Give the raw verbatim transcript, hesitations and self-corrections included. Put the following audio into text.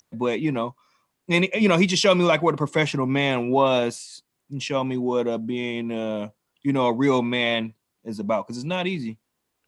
But, you know, and, you know, he just showed me like what a professional man was and showed me what uh, being, uh, you know, a real man is about. Because it's not easy.